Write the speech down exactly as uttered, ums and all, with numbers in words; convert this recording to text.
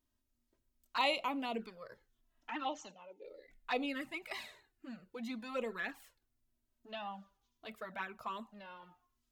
I, I'm not a booer. I'm also not a booer. I mean, I think... Hmm, would you boo at a ref? No. Like for a bad call? No.